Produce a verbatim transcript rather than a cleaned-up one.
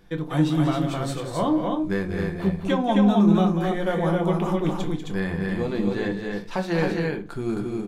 에도 관심이 많으셔서 네네 국경 없는 음악회라고 하는 걸 또 하고 있죠. 네, 이거는 이제 사실 그